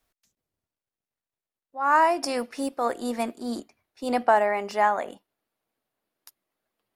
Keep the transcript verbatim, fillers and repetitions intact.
Why do people even eat peanut butter and jelly?